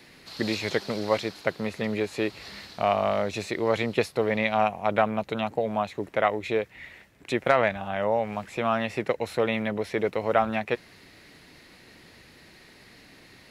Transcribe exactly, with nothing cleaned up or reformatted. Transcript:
Když řeknu uvařit, tak myslím, že si, uh, že si uvařím těstoviny a, a dám na to nějakou omáčku, která už je připravená. Jo? Maximálně si to osolím nebo si do toho dám nějaké